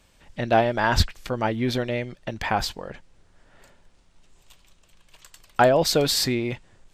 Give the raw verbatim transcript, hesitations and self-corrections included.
and I am asked for my username and password. I also see